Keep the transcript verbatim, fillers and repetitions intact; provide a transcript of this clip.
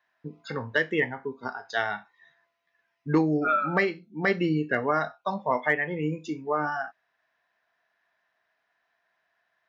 ขนมใต้เตียงครับลูกค้าอาจจะดูไม่ไม่ดีแต่ว่าต้องขออภัยในที่นี้จริงๆว่า